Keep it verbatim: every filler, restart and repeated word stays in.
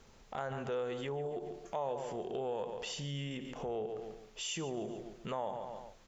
and you of all people should know